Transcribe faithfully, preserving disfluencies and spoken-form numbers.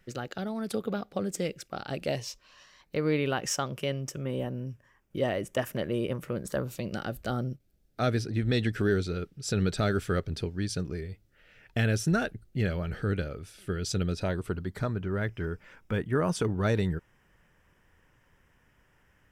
He's like, I don't want to talk about politics, but I guess it really like sunk into me, and yeah, it's definitely influenced everything that I've done. Obviously, you've made your career as a cinematographer up until recently, and it's not, you know, unheard of for a cinematographer to become a director, but you're also writing your